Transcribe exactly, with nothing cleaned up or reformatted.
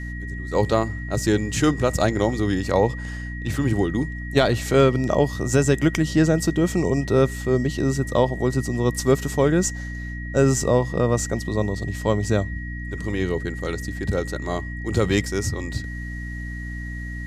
Vincent, du bist auch da. Hast dir einen schönen Platz eingenommen, so wie ich auch. Ich fühle mich wohl, du? Ja, ich äh, bin auch sehr, sehr glücklich, hier sein zu dürfen. Und äh, für mich ist es jetzt auch, obwohl es jetzt unsere zwölfte Folge ist, es ist auch äh, was ganz Besonderes und ich freue mich sehr. Eine Premiere auf jeden Fall, dass die vierte Halbzeit mal unterwegs ist und